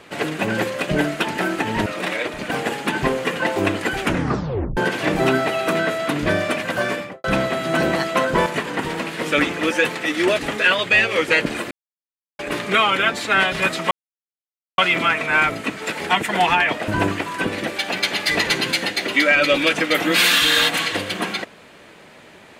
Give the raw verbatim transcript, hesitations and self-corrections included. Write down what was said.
So was it you up from Alabama, or was that? No, that's uh, that's a buddy of mine. Uh, I'm from Ohio. Do you have a much of a group?